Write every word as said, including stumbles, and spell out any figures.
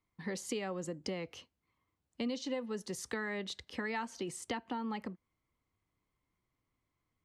Her C O was a dick. Initiative was discouraged, curiosity stepped on like a